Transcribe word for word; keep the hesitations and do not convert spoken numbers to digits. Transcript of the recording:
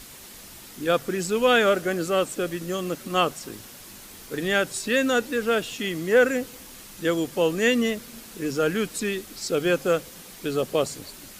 Я призываю Организацию Объединенных Наций принять все надлежащие меры для выполнения резолюции Совета Безопасности.